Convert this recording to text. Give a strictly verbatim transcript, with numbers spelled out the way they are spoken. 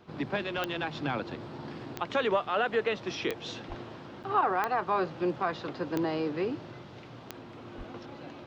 depending on your nationality. I'll tell you what, I'll have you against the ships. All right, I've always been partial to the Navy.